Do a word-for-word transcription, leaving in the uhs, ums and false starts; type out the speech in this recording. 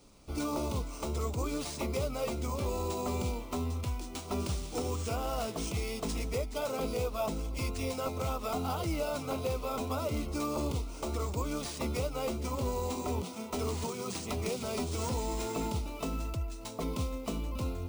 Другую себе найду. Удачи тебе, королева, иди направо, а я налево пойду. Другую себе найду, другую себе найду.